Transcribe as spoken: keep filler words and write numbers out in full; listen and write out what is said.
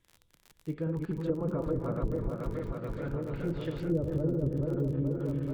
एक अनोखी चमक आपके भागा पे भागा पे भागा पे अनोखी शक्ति आप